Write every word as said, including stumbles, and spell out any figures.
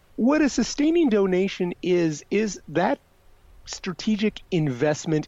What a sustaining donation is, is that strategic investment